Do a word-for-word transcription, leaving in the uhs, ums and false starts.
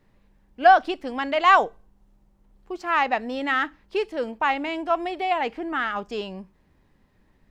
เลิกคิดถึงมันได้แล้วผู้ชายแบบนี้นะคิดถึงไปแม่งก็ไม่ได้อะไรขึ้นมาเอาจริง